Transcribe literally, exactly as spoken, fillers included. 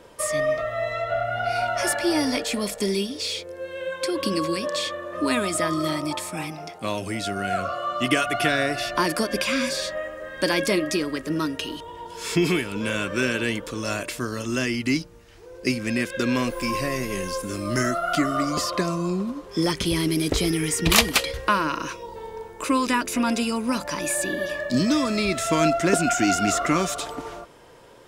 Has Pierre let you off the leash? Talking of which, where is our learned friend? Oh, he's around. You got the cash? I've got the cash, but I don't deal with the monkey. Well, now that ain't polite for a lady. Even if the monkey has the Mercury Stone. Lucky I'm in a generous mood. Ah, crawled out from under your rock, I see. No need for unpleasantries, Miss Croft.